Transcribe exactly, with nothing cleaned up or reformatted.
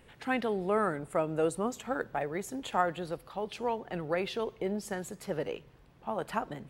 trying to learn from those most hurt by recent charges of cultural and racial insensitivity. Paula Tutman